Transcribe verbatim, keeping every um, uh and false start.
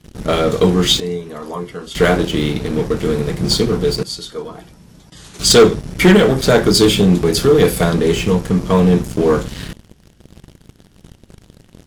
of overseeing our long-term strategy in what we're doing in the consumer business Cisco-wide. So Pure Networks acquisition, it's really a foundational component for